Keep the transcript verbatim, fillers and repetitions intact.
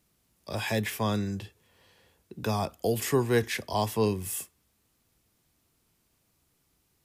a hedge fund got ultra rich off of